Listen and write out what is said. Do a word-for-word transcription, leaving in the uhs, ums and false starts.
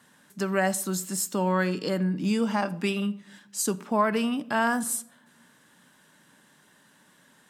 The rest was the story, and you have been supporting us.